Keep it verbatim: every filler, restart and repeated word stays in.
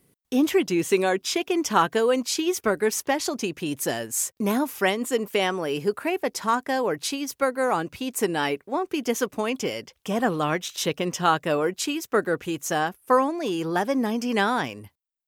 Introducing our chicken taco and cheeseburger specialty pizzas. Now friends and family who crave a taco or cheeseburger on pizza night won't be disappointed. Get a large chicken taco or cheeseburger pizza for only eleven ninety-nine.